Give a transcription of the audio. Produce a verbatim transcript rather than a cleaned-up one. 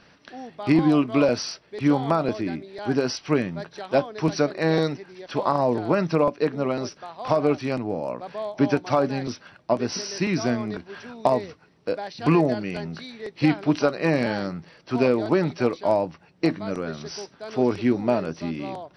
He will bless humanity with a spring that puts an end to our winter of ignorance, poverty and war, with the tidings of a season of uh, blooming. He puts an end to the winter of ignorance for humanity.